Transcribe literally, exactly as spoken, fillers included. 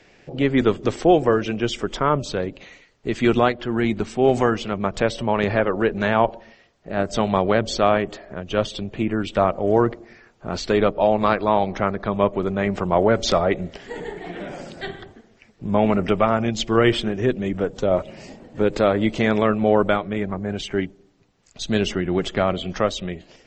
I'll give you the, the full version just for time's sake. If you would like to read the full version of my testimony, I have it written out. Uh, it's on my website, uh, justin peters dot org. I stayed up all night long trying to come up with a name for my website, and moment of divine inspiration it hit me. But uh, but uh, you can learn more about me and my ministry. This ministry to which God has entrusted me.